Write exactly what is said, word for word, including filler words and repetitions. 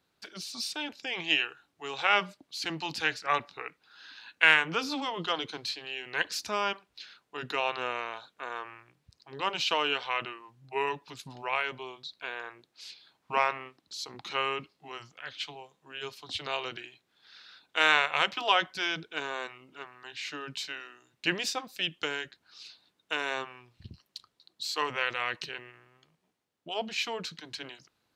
It's the same thing here. We'll have simple text output. And this is where we're going to continue next time. We're gonna, um, I'm going to show you how to work with variables and run some code with actual real functionality. Uh, I hope you liked it, and, and make sure to give me some feedback um, so that I can, well, be sure to continue.